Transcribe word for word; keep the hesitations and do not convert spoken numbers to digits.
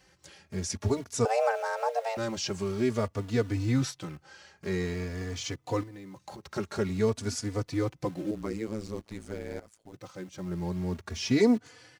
סיפורים קצרים על מעמד הביניים השברירי והפגיע בהיוסטון, שכל מיני מכות כלכליות וסביבתיות פגעו בעיר הזאת והפכו את החיים שם למאוד מאוד קשים.